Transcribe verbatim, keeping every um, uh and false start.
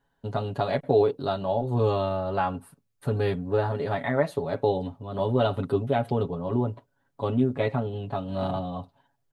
thằng thằng Apple ấy là nó vừa làm phần mềm vừa làm điều hành iOS của Apple mà, mà nó vừa làm phần cứng cho iPhone của nó luôn. Còn như cái thằng thằng ờ,